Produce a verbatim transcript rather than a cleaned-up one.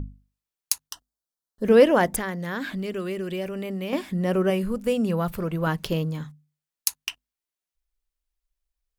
Rũĩ rwa Tana nĩ rũĩ rũrĩa rũnene na rũraihu thĩinĩ wa bũrũri wa Kenya.